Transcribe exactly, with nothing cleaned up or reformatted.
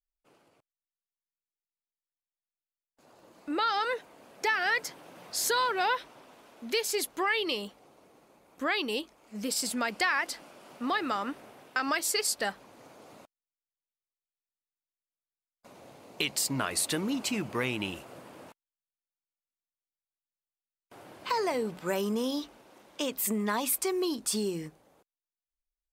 Mum! Dad! Sarah! This is Brainy. Brainy, this is my dad, my mum, and my sister. It's nice to meet you, Brainy. Hello, Brainy. It's nice to meet you.